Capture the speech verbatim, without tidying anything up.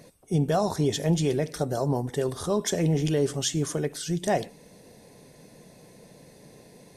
In België is Engie Electrabel momenteel de grootste energieleverancier voor elektriciteit.